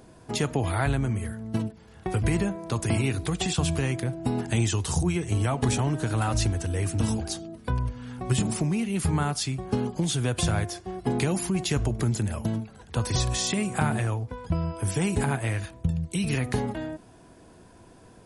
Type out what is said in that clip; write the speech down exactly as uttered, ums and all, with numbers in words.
Chapel Haarlemmermeer. We bidden dat de Heere tot je zal spreken en je zult groeien in jouw persoonlijke relatie met de levende God. Bezoek voor meer informatie onze website calvary chapel punt n l. Dat is C A L V A R Y